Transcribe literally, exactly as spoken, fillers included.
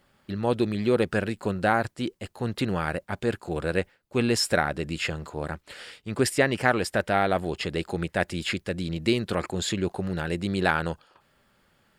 Il modo migliore per ricordarti è continuare a percorrere quelle strade, dice ancora. In questi anni Carlo è stata la voce dei comitati cittadini dentro al Consiglio Comunale di Milano.